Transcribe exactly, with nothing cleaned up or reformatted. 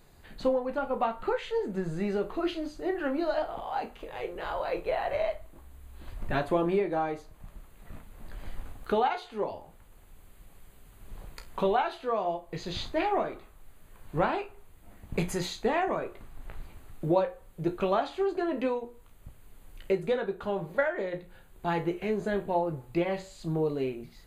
So when we talk about Cushing's disease or Cushing's syndrome, you're like, oh, I, I know, I get it. That's why I'm here, guys. Cholesterol. Cholesterol is a steroid, right? It's a steroid. What the cholesterol is going to do, it's going to be converted by the enzyme called desmolase.